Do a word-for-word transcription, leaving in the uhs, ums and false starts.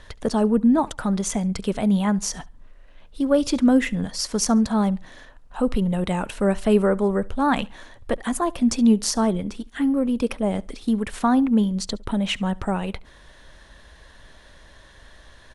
that I would not condescend to give any answer. He waited motionless for some time, hoping no doubt for a favourable reply, but as I continued silent he angrily declared that he would find means to punish my pride.